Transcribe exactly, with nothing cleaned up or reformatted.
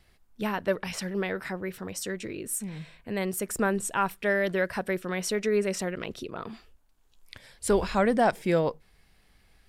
yeah, the, I started my recovery for my surgeries. Mm. And then six months after the recovery for my surgeries, I started my chemo. So how did that feel?